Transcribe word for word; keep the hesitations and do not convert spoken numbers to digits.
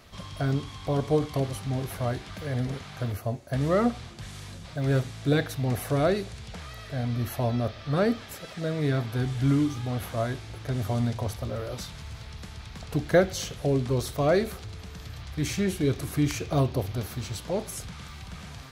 And purple top small fry anywhere, can be found anywhere. And we have black small fry, can be found at night. And then we have the blue small fry, can be found in the coastal areas. To catch all those five fishes, we have to fish out of the fish spots.